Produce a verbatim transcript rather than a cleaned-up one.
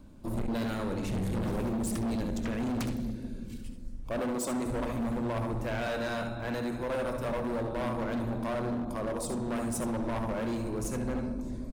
اغفر لنا ولشيخنا وللمسلمين أجمعين. قال المصنف رحمه الله تعالى: عن أبي هريرة رضي الله عنه قال: قال رسول الله صلى الله عليه وسلم: